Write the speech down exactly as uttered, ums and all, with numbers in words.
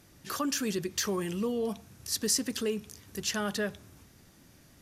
Contrary to Victorian law, specifically the Charter